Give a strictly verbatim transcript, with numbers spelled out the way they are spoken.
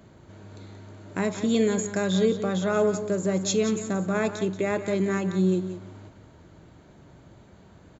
афина скажи пожалуйста зачем собаке пятой ноги